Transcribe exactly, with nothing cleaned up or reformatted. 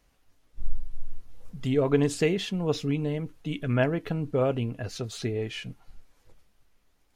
The organization was renamed the American Birding Association.